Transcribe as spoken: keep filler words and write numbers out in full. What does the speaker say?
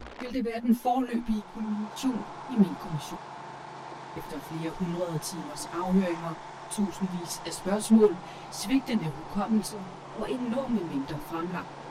vil det være den foreløbige kulmination i Minkkommissionen. Efter flere hundrede timers afhøringer, tusindvis af spørgsmål, svigtende hukommelser og enorme mængder fremlagt